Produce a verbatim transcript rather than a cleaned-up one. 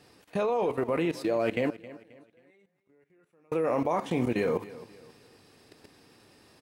Hello everybody, it's the L I Gamer. We're here for another unboxing video.